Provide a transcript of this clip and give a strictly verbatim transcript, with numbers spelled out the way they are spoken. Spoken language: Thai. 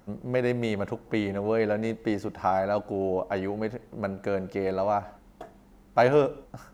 ไม่ได้มีมาทุกปีนะเว้ยแล้วนี่ปีสุดท้ายแล้วกูอายุไม่มันเกินเกณฑ์แล้วว่ะไปเถอะ